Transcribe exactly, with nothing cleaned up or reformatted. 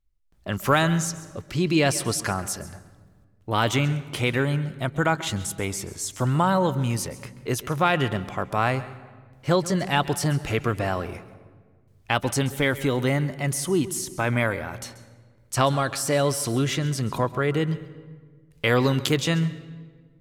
and friends of P B S Wisconsin. Lodging, catering, and production spaces for Mile of Music is provided in part by Hilton Appleton Paper Valley, Appleton Fairfield Inn and Suites by Marriott, Telmark Sales Solutions Incorporated, Heirloom Kitchen,